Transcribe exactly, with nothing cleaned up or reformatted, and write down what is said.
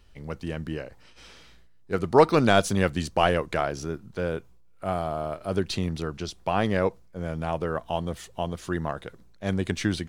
with the N B A. You have the Brooklyn Nets and you have these buyout guys that, that uh, other teams are just buying out, and then now they're on the on the free market, and they can choose to